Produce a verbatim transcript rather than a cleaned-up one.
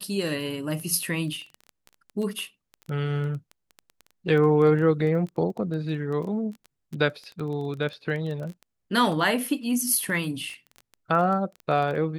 franquia, é Life is Strange. Curte? Hum, eu, eu joguei um pouco desse jogo, Death, o Death Stranding, né? Não, Life is Strange. Ah, tá. Eu,